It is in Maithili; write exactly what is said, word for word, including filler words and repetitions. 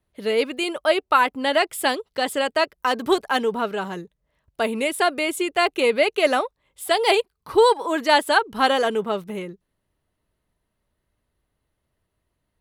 रवि दिन ओहि पार्टनरक सङ्ग कसरतक अद्भुत अनुभव रहल। पहिनेसँ बेसी तँ कयबे कयलहुँ, सङ्गहि खूब ऊर्जासँ भरल अनुभव भेल।